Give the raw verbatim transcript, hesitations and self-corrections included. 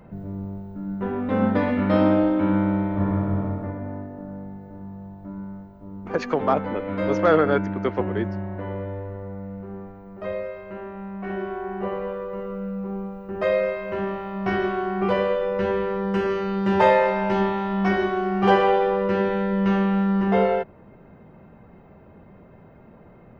Faz combate, mano. Não se vai ver, tipo, o teu favorito.